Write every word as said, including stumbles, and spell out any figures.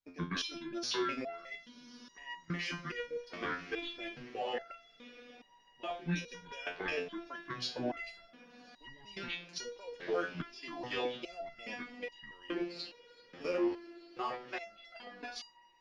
position in a certain way, and we should be able to fit and follow it. But we do that at different installations. We need some hard material inorganic materials that are not manufactured